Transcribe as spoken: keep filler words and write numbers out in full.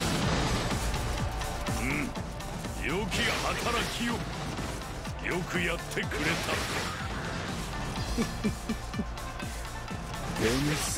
うん、良き働きをよくやってくれた。天才。